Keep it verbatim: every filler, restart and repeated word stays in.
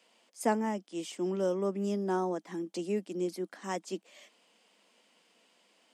Sanga ki shunglo lobnyin na wa thang tigyu ki ne ju kha chik